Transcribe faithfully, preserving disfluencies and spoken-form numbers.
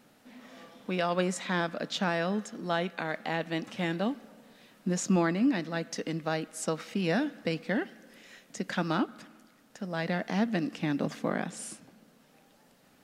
We always have a child light our Advent candle. This morning, I'd like to invite Sophia Baker to come up to light our Advent candle for us.